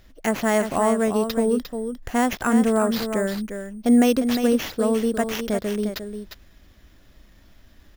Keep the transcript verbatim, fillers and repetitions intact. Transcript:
as I have already told, passed under our stern, and made its way slowly but steadily.